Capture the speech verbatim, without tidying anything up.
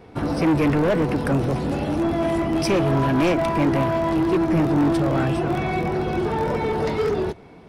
Simgen dua itu kampung. Cek mana net pendek, kita pengen mencoba.